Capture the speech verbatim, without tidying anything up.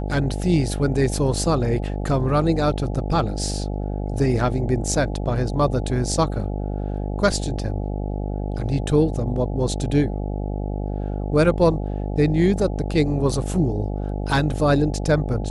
And these, when they saw Saleh come running out of the palace, they having been sent by his mother to his succour, questioned him, and he told them what was to do. Whereupon they knew that the king was a fool and violent-tempered